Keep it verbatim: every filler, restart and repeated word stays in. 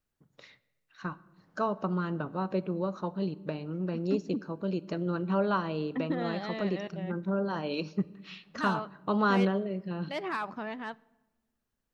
ค่ะก็ประมาณแบบว่าไปดูว่าเขาผลิตแบงค์แบงค์ยี่สิบเขาผลิตจำนวนเท่าไหร่แบ เอองค์ร้อยเขาผลิเอตจำนวนอเท่าไหร่ ถา ค่ะมประมาณไม่นั้นเลยค่ะ ได้ถามเขาไหมครับ